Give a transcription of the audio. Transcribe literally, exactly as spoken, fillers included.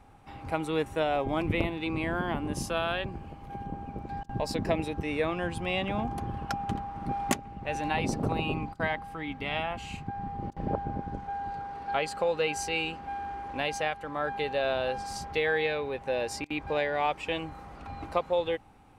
Comes with uh, one vanity mirror on this side. Also comes with the owner's manual. Has a nice clean crack-free dash. Ice cold A C. Nice aftermarket uh, stereo with a C D player option. Cup holder